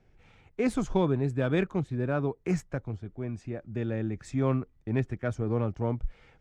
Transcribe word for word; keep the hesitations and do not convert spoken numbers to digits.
Esos jóvenes, de haber considerado esta consecuencia de la elección, en este caso de Donald Trump,